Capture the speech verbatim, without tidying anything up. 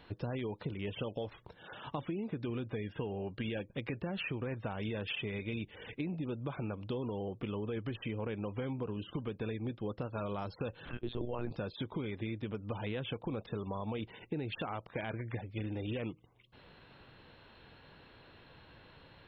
tahay oo kaliya shan qof. Afhayeenka dowladda Ethiopia Getachew Reda ayaa sheegay in dibadbax nabdoon oo bilowday bishii hore November uu isku bedelay mid wata qalalaasa isagoo intaasi ku eedeeyay dibadbaxayaasha kuna tilmaamay inay shacabka argagax gelinayaan.